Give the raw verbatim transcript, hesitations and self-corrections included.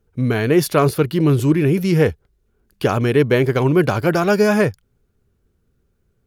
میں نے اس ٹرانسفر کی منظوری نہیں دی ہے۔ کیا میرے بینک اکاؤنٹ میں ڈاکہ ڈالا گیا ہے؟